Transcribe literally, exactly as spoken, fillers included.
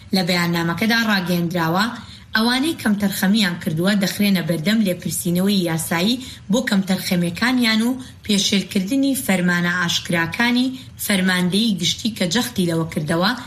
لە بەیاننامەکەدا ڕاگەیەندراوە ئەوانەی کەم تەرخەمیان کردووە دەخرێنە بەردەم لێپرسینەوەی یاسایی بۆ کەم تەرخەمیەکانیان و پێشێلکردنی فەرمانە ئاشکراکانی فەرماندەیی گشتی کە جەختی لەوە کردەوە